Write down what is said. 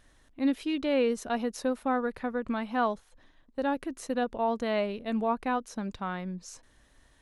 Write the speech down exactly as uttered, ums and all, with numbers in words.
In a few days I had so far recovered my health that I could sit up all day and walk out sometimes.